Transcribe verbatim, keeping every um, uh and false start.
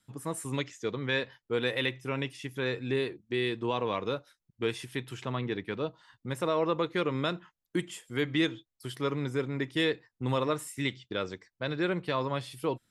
kapısına sızmak istiyordum ve böyle elektronik şifreli bir duvar vardı. Böyle şifreyi tuşlaman gerekiyordu. Mesela orada bakıyorum ben üç ve bir tuşlarının üzerindeki numaralar silik birazcık. Ben de diyorum ki o zaman şifre